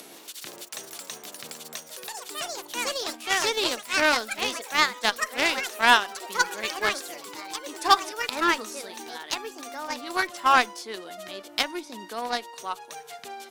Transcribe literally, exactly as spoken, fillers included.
City of Crows makes it very proud to be the Great Western. He talked endlessly about it. He worked hard too and made everything go like clockwork.